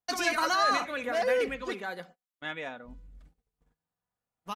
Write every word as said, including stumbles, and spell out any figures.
मेरे को मिल गया, डैडी मेरे को मिल गया, आजा मैं भी आ रहा हूँ।